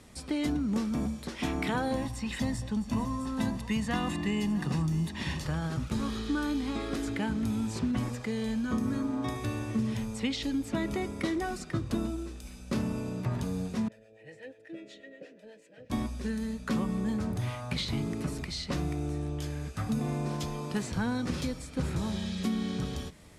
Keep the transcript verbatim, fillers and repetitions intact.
Den Mund krallt sich fest und bohrt bis auf den Grund. Da pocht mein Herz ganz mitgenommen zwischen zwei Deckeln aus Karton. Es hat ganz schön was bekommen, geschenkt ist geschenkt, das hab ich jetzt davon.